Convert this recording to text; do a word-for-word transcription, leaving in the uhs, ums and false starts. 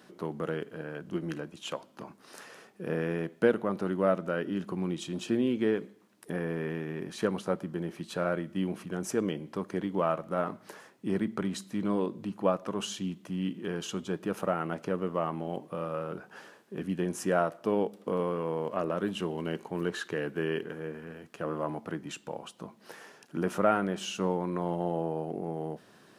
ottobre eh, duemiladiciotto. Eh, per quanto riguarda il Comune di Cincenighe, eh, siamo stati beneficiari di un finanziamento che riguarda il ripristino di quattro siti eh, soggetti a frana che avevamo eh, evidenziato eh, alla Regione con le schede eh, che avevamo predisposto. Le frane sono